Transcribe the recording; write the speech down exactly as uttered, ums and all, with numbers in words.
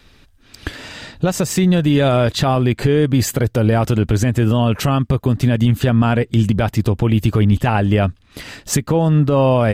L'assassinio di uh, Charlie Kirby, stretto alleato del presidente Donald Trump, continua ad infiammare il dibattito politico in Italia. Secondo